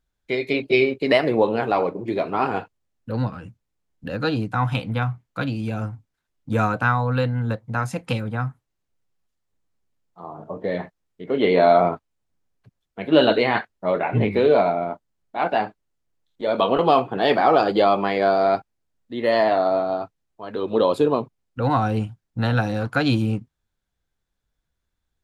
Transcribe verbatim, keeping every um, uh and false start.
cái cái cái cái đám liên quân á, lâu rồi cũng chưa gặp nó hả? Đúng rồi, để có gì tao hẹn cho, có gì giờ giờ tao lên lịch tao xét kèo cho. Ờ, ok, thì có gì ờ, mày cứ lên lịch đi ha, rồi rảnh Ừ. thì cứ ờ, báo tao. Giờ bận quá đúng không? Hồi nãy bảo là giờ mày ờ, đi ra ờ, ngoài đường mua đồ xíu đúng không? Đúng rồi, nên là có gì